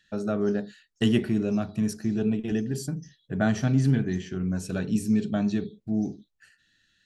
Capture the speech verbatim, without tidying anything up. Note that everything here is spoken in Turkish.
biraz daha böyle Ege kıyılarına, Akdeniz kıyılarına gelebilirsin. E, ben şu an İzmir'de yaşıyorum mesela. İzmir bence bu